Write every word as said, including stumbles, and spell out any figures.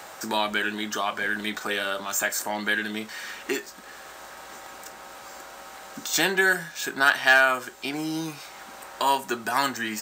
ball better than me, draw better than me, play uh, my saxophone better than me. It gender should not have any of the boundaries